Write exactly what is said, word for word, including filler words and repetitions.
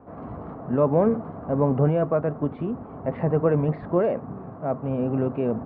লবণ এবং ধনিয়া পাতার কুচি একসাথে করে মিক্স করে আপনি এগুলোকে